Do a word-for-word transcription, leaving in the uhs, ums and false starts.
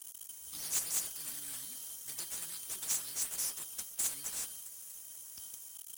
Unless I set them in line, the diplomat criticized the strict censorship.